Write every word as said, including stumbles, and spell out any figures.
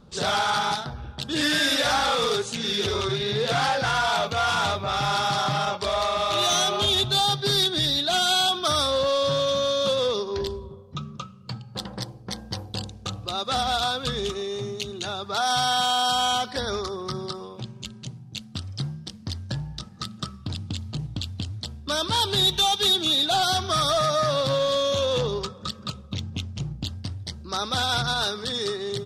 bí a ò sí òye alábàámà bọ̀. Yẹmi tó bí mi lọ́mọ o. Bàbá mi Làbákẹ́ o. Màmá mi tó bí mi lọ́mọ o. Màmá mi.